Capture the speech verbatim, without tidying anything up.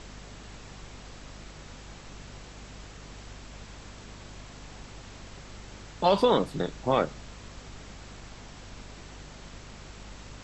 あ、そうなんですね。はい。